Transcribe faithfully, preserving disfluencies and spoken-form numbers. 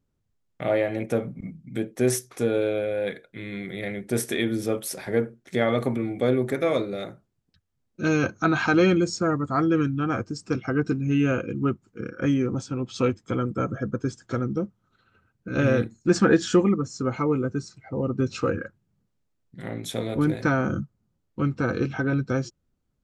اه يعني انت بتست آه، م، يعني بتست ايه بالظبط؟ حاجات ليها علاقة بالموبايل وكده ولا؟ آه، انا حاليا لسه بتعلم ان انا اتست الحاجات اللي هي الويب، آه، اي مثلا ويب سايت الكلام ده، بحب اتست الكلام ده. آه، مم. لسه ما لقيتش شغل، بس بحاول اتست في الحوار ده شويه يعني. آه، ان شاء الله وانت تلاقي. وانت ايه الحاجه اللي انت عايز؟